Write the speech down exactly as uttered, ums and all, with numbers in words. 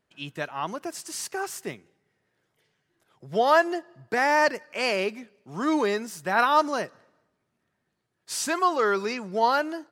eat that omelet. That's disgusting. One bad egg ruins that omelet. Similarly, one